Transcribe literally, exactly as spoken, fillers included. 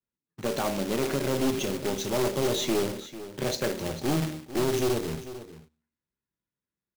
de tal manera que rebutgen qualsevol apel·lació respecte al club o al jugador.